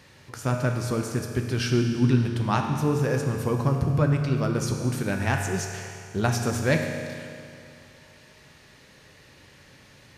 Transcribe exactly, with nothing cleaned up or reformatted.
gesagt hat, du sollst jetzt bitte schön Nudeln mit Tomatensauce essen und Vollkornpumpernickel, weil das so gut für dein Herz ist. Lass das weg.